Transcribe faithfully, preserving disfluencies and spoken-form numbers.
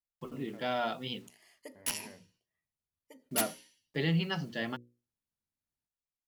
คนอื่นก็ไม่เห็น แบบเป็นเรื่องที่น่าสนใจมาก